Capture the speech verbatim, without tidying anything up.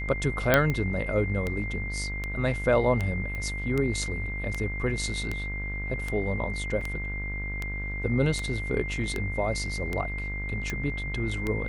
But to Clarendon they owed no allegiance, and they fell on him as furiously as their predecessors had fallen on Strafford. The minister's virtues and vices alike contributed to his ruin,